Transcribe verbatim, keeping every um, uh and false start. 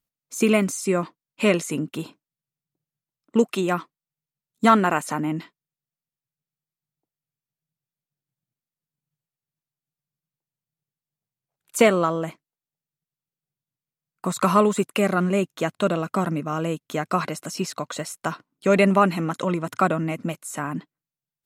Silensio, Helsinki. Lukija Janna Räsänen. Tsellalle. Koska halusit kerran leikkiä todella karmivaa leikkiä kahdesta siskoksesta, joiden vanhemmat olivat kadonneet metsään.